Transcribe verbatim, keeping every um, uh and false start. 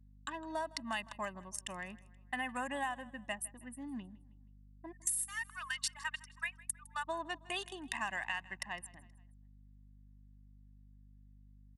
I loved my poor little story, and I wrote it out of the best that was in me. And it's sacrilege to have it degraded to the level of a baking powder advertisement.